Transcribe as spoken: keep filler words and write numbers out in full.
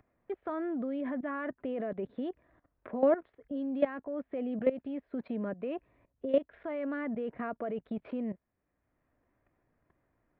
सन् दुई हजार तेह्रदेखि फोर्ब्स इन्डियाको सेलिब्रेटी सूचीमध्ये एक सयमा देखा परेकी छिन्।